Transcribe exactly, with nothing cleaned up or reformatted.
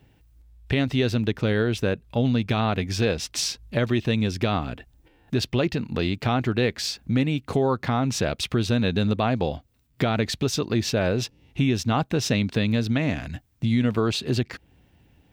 Pantheism declares that only God exists. Everything is God. This blatantly contradicts many core concepts presented in the Bible. God explicitly says He is not the same thing as man. The universe is a